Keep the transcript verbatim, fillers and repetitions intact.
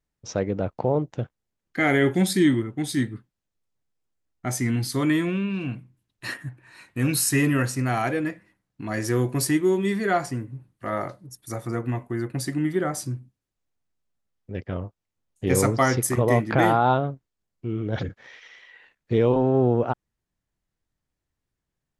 Consegue dar conta? Cara, eu consigo, eu consigo. Assim, eu não sou nenhum, nenhum sênior assim na área, né? Mas eu consigo me virar, assim. Pra, se precisar fazer alguma coisa, eu consigo me virar, assim. Legal. Essa Eu, se parte você entende bem? colocar. né, Eu